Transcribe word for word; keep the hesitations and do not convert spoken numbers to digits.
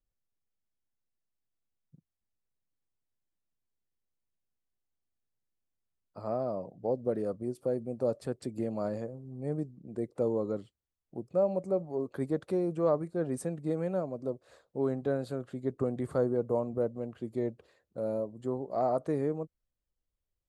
हाँ बहुत बढ़िया, पी एस फाइव में तो अच्छे अच्छे गेम आए हैं। मैं भी देखता हूँ। अगर उतना मतलब क्रिकेट के जो अभी का रिसेंट गेम है ना, मतलब वो इंटरनेशनल क्रिकेट ट्वेंटी फाइव या डॉन ब्रैडमैन क्रिकेट जो आ, आते हैं।